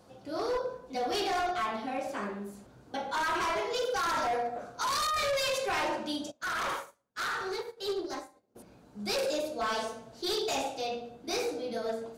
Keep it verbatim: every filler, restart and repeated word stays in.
to the widow and her sons. But our Heavenly Father always tries to teach us uplifting lessons. This is why He tested this widow's